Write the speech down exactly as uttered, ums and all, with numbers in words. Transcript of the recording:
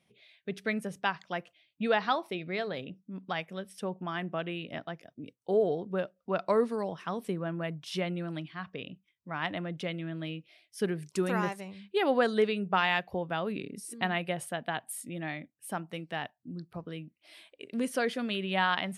which brings us back, like, you are healthy, really. Like, let's talk mind, body, like all. We're, we're overall healthy when we're genuinely happy, right? And we're genuinely sort of doing thriving. This. Yeah, well, we're living by our core values. Mm. And I guess that that's, you know, something that we probably, with social media and